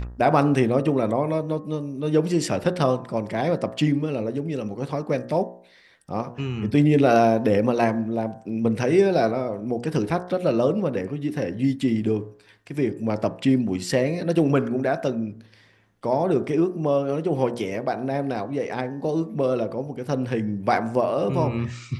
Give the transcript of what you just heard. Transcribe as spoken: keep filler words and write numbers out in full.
Đá banh thì nói chung là nó nó nó nó, nó giống như sở thích hơn, còn cái mà tập gym á là nó giống như là một cái thói quen tốt đó. Thì Ừ. tuy nhiên là để mà làm làm mình thấy là nó một cái thử thách rất là lớn, mà để có thể duy trì được cái việc mà tập gym buổi sáng á. Nói chung mình cũng đã từng có được cái ước mơ, nói chung hồi trẻ bạn nam nào cũng vậy, ai cũng có ước mơ là có một cái thân hình vạm vỡ phải không, Ừ.